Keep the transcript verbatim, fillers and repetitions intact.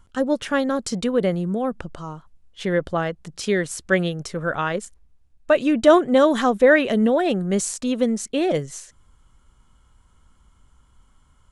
"I will try not to do it any more, Papa," she replied, the tears springing to her eyes. "But you don't know how very annoying Miss Stevens is."